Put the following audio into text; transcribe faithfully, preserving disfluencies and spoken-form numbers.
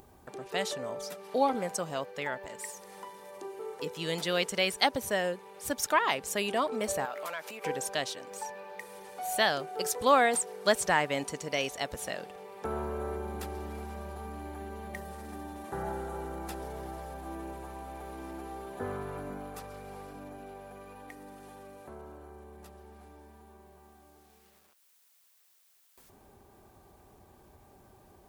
professionals, or mental health therapists. If you enjoyed today's episode, subscribe so you don't miss out on our future discussions. So, explorers, let's dive into today's episode.